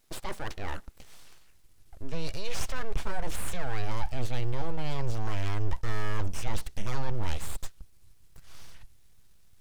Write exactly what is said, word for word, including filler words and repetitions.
stuff like that. The eastern part of Syria is a no man's land of just barren waste.